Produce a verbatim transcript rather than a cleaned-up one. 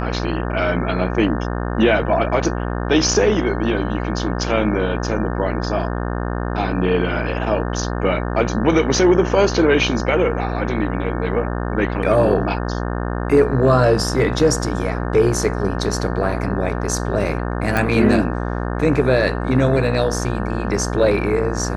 actually, um, and I think yeah, but I, I just, they say that you know you can sort of turn the turn the brightness up, and it uh, it helps. But I well, the, so were the first generations better at that? I didn't even know that they were. Were they kind of oh, more matte? It was yeah, just a, yeah, basically just a black and white display, and I mean mm. the. Think of it, you know what an L C D display is?